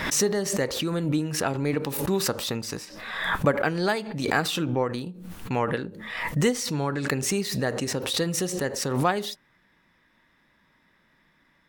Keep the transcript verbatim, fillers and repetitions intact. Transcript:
considers that human beings are made up of two substances. But unlike the astral body model, this model conceives that the substances that survives